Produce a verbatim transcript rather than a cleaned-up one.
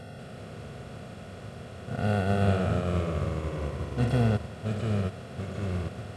à, nói chung là nói chung là